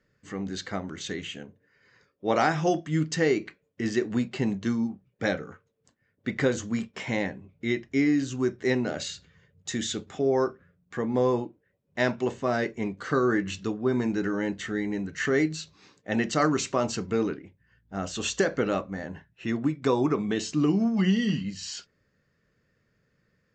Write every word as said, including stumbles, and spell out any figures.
from this conversation. What I hope you take is that we can do better, because we can. It is within us to support, promote, amplify, encourage the women that are entering in the trades, and it's our responsibility. Uh, so step it up, man. Here we go to Miss Louise.